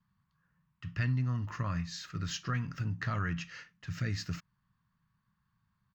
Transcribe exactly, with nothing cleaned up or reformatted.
depending on Christ for the strength and courage to face the